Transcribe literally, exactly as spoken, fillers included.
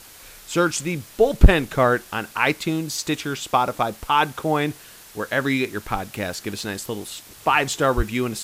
Search the Bullpen Cart on iTunes, Stitcher, Spotify, Podcoin, wherever you get your podcasts. Give us a nice little five-star review and a